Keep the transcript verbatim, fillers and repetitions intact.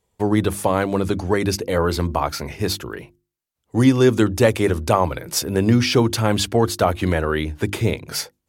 will redefine one of the greatest eras in boxing history. Relive their decade of dominance in the new Showtime sports documentary, The Kings.